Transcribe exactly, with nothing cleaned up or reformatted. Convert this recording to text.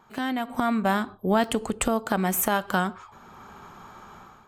Kana kwamba watu kutoka Masaka